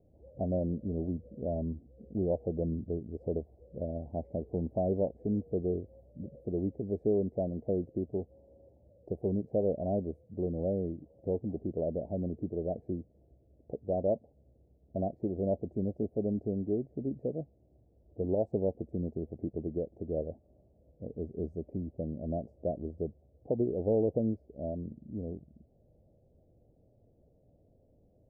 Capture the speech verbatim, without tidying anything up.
And then, you know, we um, we offered them the, the sort of uh, hashtag phone five option for the for the week of the show, and try and encourage people to phone each other. And I was blown away talking to people about how many people had actually picked that up, and actually it was an opportunity for them to engage with each other. The loss of opportunity for people to get together is, is the key thing, and that's that was the probably of all the things, um, you know,